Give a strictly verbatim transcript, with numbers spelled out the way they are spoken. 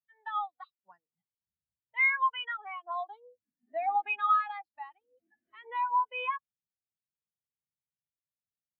handle that one. There will be no hand-holding, there will be no eyelash batting, and there will be a